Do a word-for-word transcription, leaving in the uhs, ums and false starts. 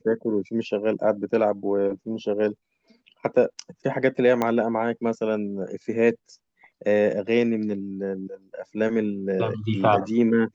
بتاكل والفيلم شغال، قاعد بتلعب والفيلم شغال. حتى في حاجات اللي هي معلقة معاك، مثلا إفيهات، آه، أغاني من ال- ال- الأفلام ال- الافلام دي فعلا. القديمة.